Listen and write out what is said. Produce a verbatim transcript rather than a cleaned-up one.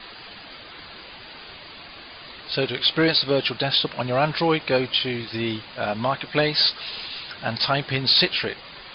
So to experience the virtual desktop on your Android, go to the uh, marketplace and type in Citrix.